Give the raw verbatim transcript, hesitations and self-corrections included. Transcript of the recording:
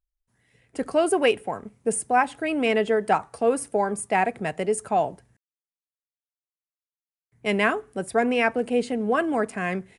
To close a wait form, the splash screen manager.closeForm static method is called. And now, let's run the application one more time